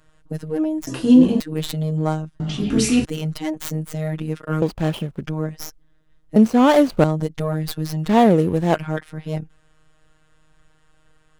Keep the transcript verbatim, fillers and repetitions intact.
With women's keen intuition in love, she perceived the intense sincerity of Earl's passion for Doris, and saw as well that Doris was entirely without heart for him.